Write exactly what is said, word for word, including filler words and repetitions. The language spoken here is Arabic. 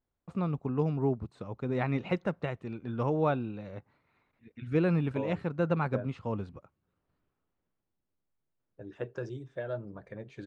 عرفنا ان كلهم روبوتس او كده، يعني الحته بتاعت ال- اللي هو ال- الفيلن اللي في اه الاخر ده ده ما فعلا. عجبنيش خالص بقى. الحتة دي فعلا ما كانتش